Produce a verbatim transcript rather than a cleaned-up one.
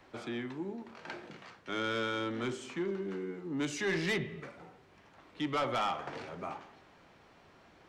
C'est vous, euh, monsieur, monsieur Gib, qui bavarde là-bas.